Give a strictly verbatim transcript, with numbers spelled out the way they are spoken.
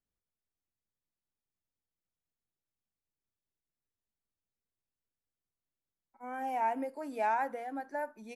हाँ यार, मेरे को याद है, मतलब ये